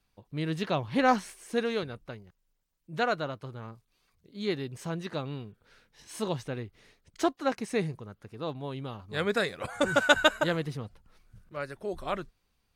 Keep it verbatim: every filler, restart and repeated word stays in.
見る時間を減らせるようになったんや。だらだらとな家でさんじかん過ごしたりちょっとだけせえへんくなったけど、もう今はやめたんやろやめてしまった。まあじゃあ効果ある